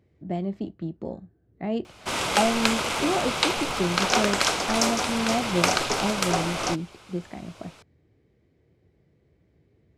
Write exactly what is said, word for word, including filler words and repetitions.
benefit people, right? And you know, it's interesting because I have never ever received this kind of question.